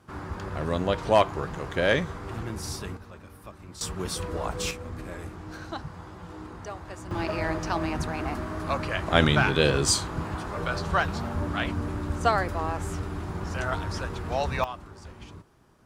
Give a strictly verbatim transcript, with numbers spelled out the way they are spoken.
I run like clockwork, okay? I'm in sync like a fucking Swiss watch, okay? Don't piss in my ear and tell me it's raining. Okay. I mean, back. It is. We're best friends, right? Sorry, boss. Sarah, I've sent you all the authorization.